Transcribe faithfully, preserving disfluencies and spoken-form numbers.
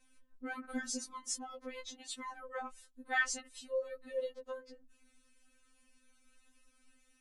Road crosses one small bridge and it's rather rough. The grass and fuel are good and abundant.